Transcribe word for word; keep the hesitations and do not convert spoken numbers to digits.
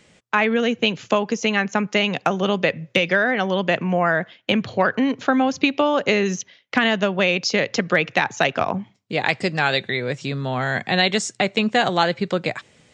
I really think focusing on something a little bit bigger and a little bit more important for most people is kind of the way to to break that cycle. Yeah, I could not agree with you more. And I just, I think that a lot of people get